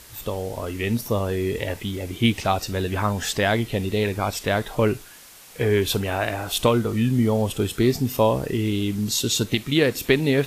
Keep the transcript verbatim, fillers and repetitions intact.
står i Venstre, øh, er, vi, er vi helt klar til valget. Vi har nogle stærke kandidater, vi har et stærkt hold, øh, som jeg er stolt og ydmyg over at stå i spidsen for. Øh, så, så det bliver et spændende